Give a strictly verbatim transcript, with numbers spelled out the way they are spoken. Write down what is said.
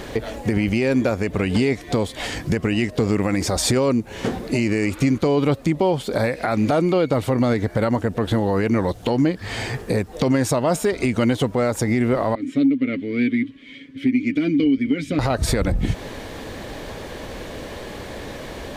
de viviendas, de proyectos, de proyectos de urbanización y de distintos otros tipos, eh, andando de tal forma de que esperamos que el próximo gobierno los tome, eh, tome esa base y con eso pueda seguir avanzando para poder ir finiquitando diversas acciones.